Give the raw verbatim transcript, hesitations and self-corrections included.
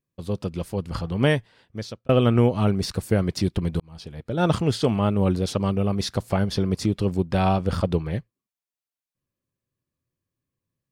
זאת הדלפות וכדומה, מספר לנו על משקפי המציאות המדומה של אפל. אנחנו שמענו על זה, שמענו על המשקפיים של מציאות רבודה וכדומה.